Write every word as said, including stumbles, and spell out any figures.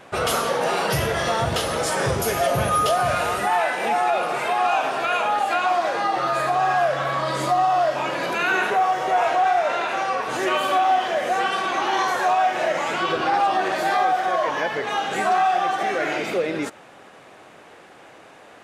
He's in N X T right now. He's still indie.